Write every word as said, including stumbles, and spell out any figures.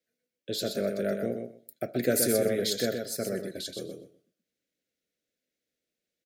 Esate baterako, aplikazio horri esker zerbait ikasiko dugu.